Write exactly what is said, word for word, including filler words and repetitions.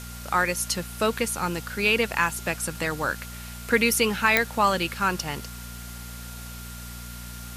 artists to focus on the creative aspects of their work, producing higher quality content.